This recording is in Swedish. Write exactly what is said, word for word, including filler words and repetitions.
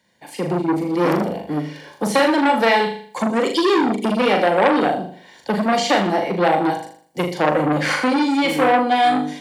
För jag vill ju bli ledare. Mm. Och sen när man väl kommer in i ledarrollen, då kan man känna ibland att det tar energi ifrån en.